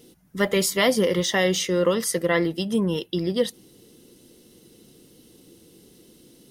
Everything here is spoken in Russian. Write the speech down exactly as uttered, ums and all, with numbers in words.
В этой связи решающую роль сыграли видение и лидерство